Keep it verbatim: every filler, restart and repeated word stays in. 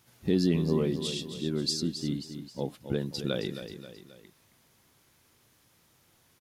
His enriched diversity of plant life.